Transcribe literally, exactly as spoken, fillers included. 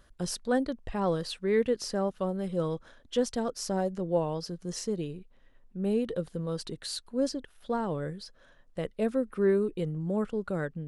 A splendid palace reared itself on the hill just outside the walls of the city, made of the most exquisite flowers that ever grew in mortal garden.